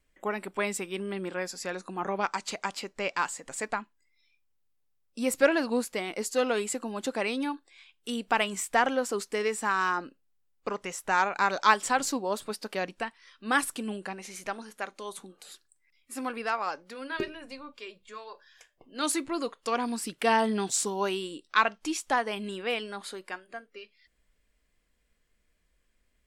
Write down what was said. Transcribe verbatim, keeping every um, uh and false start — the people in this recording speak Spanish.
Recuerden que pueden seguirme en mis redes sociales como arroba H H T A Z Z. Y espero les guste. Esto lo hice con mucho cariño y para instarlos a ustedes a protestar, a alzar su voz, puesto que ahorita más que nunca necesitamos estar todos juntos. Se me olvidaba, de una vez les digo que yo no soy productora musical, no soy artista de nivel, no soy cantante.